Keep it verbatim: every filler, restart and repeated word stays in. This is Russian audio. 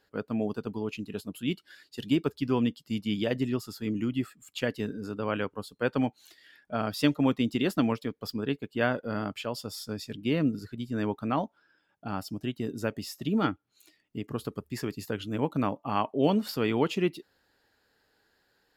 Поэтому вот это было очень интересно обсудить. Сергей подкидывал мне какие-то идеи, я делился своим людям, в чате задавали вопросы. Поэтому э, всем, кому это интересно, можете вот посмотреть, как я э, общался с Сергеем. Заходите на его канал, э, смотрите запись стрима и просто подписывайтесь также на его канал. А он, в свою очередь...